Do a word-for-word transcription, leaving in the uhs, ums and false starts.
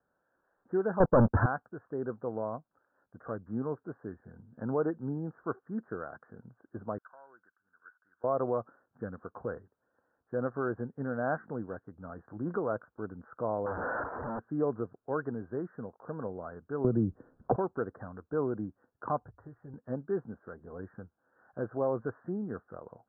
Here to help unpack the state of the law, the tribunal's decision, and what it means for future actions is my colleague at the University of Ottawa, Jennifer Quaid. Jennifer is an internationally recognized legal expert and scholar in the fields of organizational criminal liability, corporate accountability, competition, and business regulation, as well as a senior fellow